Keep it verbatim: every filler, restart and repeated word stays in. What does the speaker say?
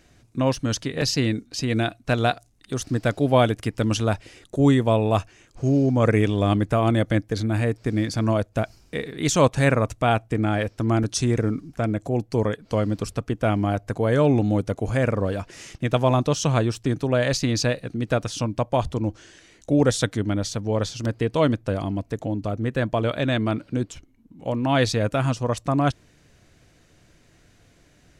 nousi myöskin esiin siinä tällä, just mitä kuvailitkin tämmöisellä kuivalla huumorilla, mitä Anja Penttisenä heitti, niin sanoi, että isot herrat päätti näin, että mä nyt siirryn tänne kulttuuritoimitusta pitämään, että kun ei ollut muita kuin herroja. Niin tavallaan tossahan justiin tulee esiin se, että mitä tässä on tapahtunut kuudessakymmenessä vuodessa, jos miettii toimittaja-ammattikuntaa, että miten paljon enemmän nyt on naisia, ja tähän suorastaan naisia.